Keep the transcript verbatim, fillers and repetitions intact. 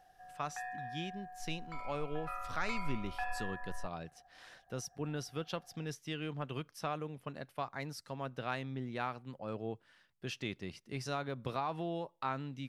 fast jeden zehnten Euro freiwillig zurückgezahlt. Das Bundeswirtschaftsministerium hat Rückzahlungen von etwa eins Komma drei Milliarden Euro bestätigt. Ich sage Bravo an die